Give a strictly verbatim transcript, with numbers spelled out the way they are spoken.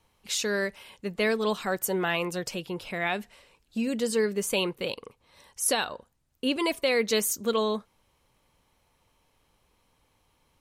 make sure that their little hearts and minds are taken care of, you deserve the same thing. So even if they're just little